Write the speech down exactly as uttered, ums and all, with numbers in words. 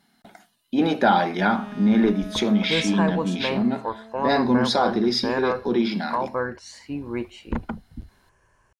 In Italia, nelle edizioni Shin Vision, vengono usate le sigle originali.